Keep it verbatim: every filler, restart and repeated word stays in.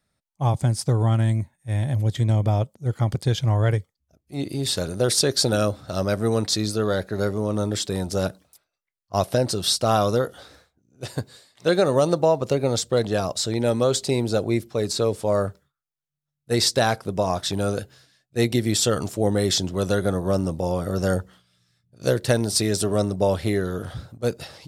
offense they're running and, and what you know about their competition already? You, you said it. They're six and zero. Um, everyone sees their record. Everyone understands that. Offensive style, they're they're going to run the ball, but they're going to spread you out. So you know, most teams that we've played so far, they stack the box. You know, they give you certain formations where they're going to run the ball, or their their tendency is to run the ball here. But